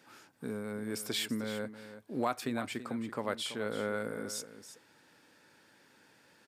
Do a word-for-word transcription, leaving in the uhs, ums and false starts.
Jesteśmy, łatwiej nam się komunikować z